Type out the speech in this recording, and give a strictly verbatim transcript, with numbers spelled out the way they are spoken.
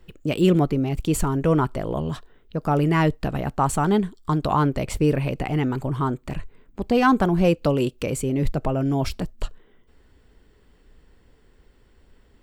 ja ilmoitti meidät kisaan Donatellolla, joka oli näyttävä ja tasainen, antoi anteeksi virheitä enemmän kuin Hunter, mutta ei antanut heittoliikkeisiin yhtä paljon nostetta.